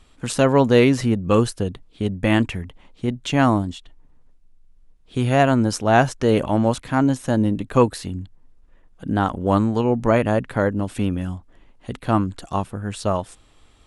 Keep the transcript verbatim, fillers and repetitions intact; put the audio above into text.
For several days he had boasted, he had bantered, he had challenged. He had on this last day almost condescending to coaxing, but not one little bright-eyed cardinal female had come to offer herself.